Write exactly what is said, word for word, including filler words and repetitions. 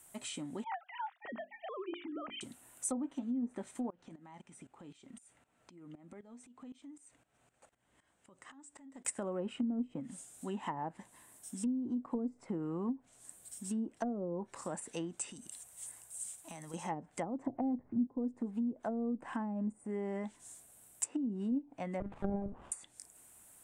direction with so we can use the four kinematics equations. Do you remember those equations? For constant acceleration motion, we have v equals to vo plus at. And we have delta x equals to vo times uh, t, and then